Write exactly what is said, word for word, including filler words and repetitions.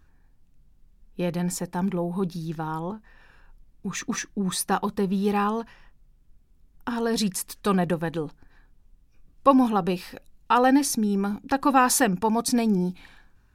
Jeden se tam dlouho díval, už už ústa otevíral, ale říct to nedovedl. Pomohla bych, ale nesmím, taková jsem, pomoc není.